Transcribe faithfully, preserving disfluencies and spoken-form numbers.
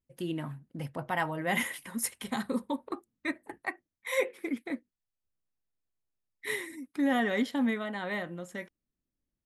destino. Después para volver, no sé qué hago. Claro, ahí ya me van a ver, no sé.